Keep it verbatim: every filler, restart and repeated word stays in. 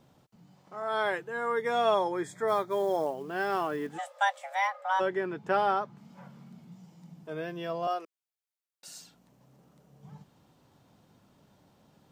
Alright, there we go. We struck oil. Now you just, just punch your vent plug. plug in the top, and then you'll un